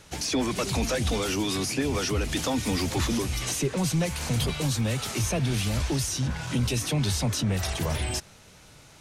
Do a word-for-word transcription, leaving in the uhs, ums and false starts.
Si on veut pas de contact, on va jouer aux osselets, on va jouer à la pétanque, mais on joue pas au football. C'est onze mecs contre onze mecs et ça devient aussi une question de centimètres, tu vois.